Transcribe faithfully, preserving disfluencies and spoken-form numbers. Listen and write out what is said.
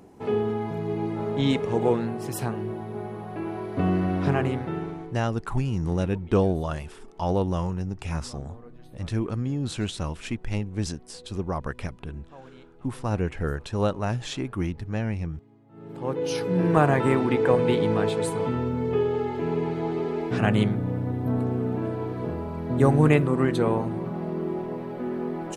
이 버거운 세상 하나님. Now the queen led a dull life, all alone in the castle, and to amuse herself she paid visits to the robber captain, who flattered her till at last she agreed to marry him. 더 충만하게 우리 가운데 임하셔서 하나님 영혼의 노를 저어